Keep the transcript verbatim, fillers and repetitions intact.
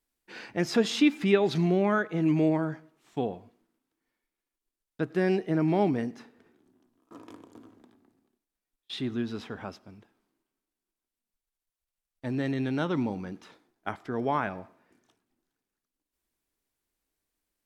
And so she feels more and more full. But then in a moment, she loses her husband. And then in another moment, after a while,